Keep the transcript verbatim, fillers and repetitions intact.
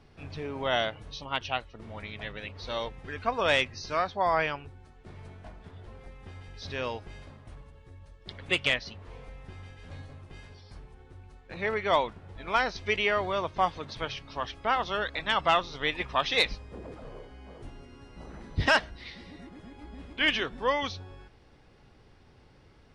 to uh, some hot chocolate for the morning and everything. So with a couple of eggs, so that's why I'm still a bit gassy. Here we go. In the last video, well, the Fawful Expression crushed Bowser, and now Bowser's ready to crush it. Ha! Danger, bros!